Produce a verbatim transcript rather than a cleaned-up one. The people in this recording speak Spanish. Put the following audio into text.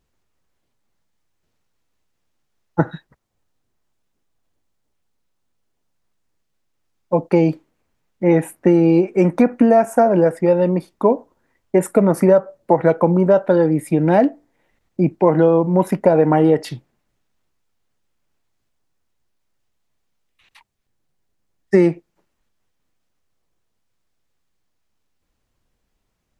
Ok, este, ¿en qué plaza de la Ciudad de México es conocida por la comida tradicional y por la música de mariachi? Sí,